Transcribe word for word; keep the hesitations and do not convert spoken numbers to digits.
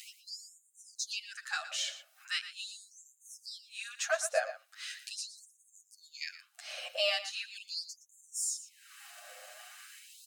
you know the coach, that you, you trust them. You, and you